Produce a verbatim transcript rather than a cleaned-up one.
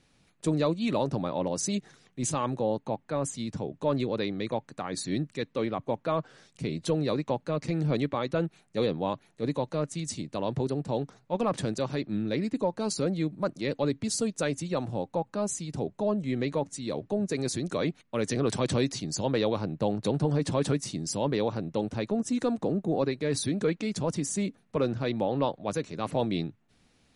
仲有伊朗同埋俄羅斯呢三個國家試圖干擾我哋美國大選嘅對立國家，其中有啲國家傾向於拜登，有人話有啲國家支持特朗普總統。我嘅立場就係唔理呢啲國家想要乜嘢，我哋必須制止任何國家試圖干預美國自由公正嘅選舉。我哋正喺度採取前所未有嘅行動，總統喺採取前所未有嘅行動，提供資金鞏固我哋嘅選舉基礎設施，不論係網絡或者其他方面。